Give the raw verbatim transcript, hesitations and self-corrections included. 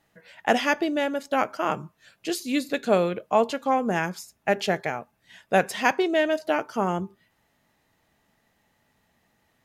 at happy mammoth dot com. Just use the code AltarCallMaths at checkout. That's happy mammoth dot com.